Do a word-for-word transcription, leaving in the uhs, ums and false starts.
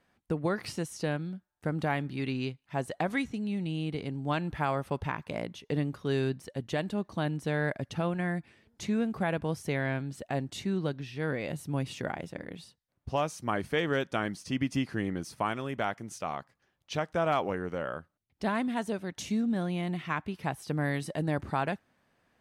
The Work System from Dime Beauty has everything you need in one powerful package. It includes a gentle cleanser, a toner, two incredible serums, and two luxurious moisturizers. Plus, my favorite, Dime's T B T cream, is finally back in stock. Check that out while you're there. Dime has over two million happy customers, and their product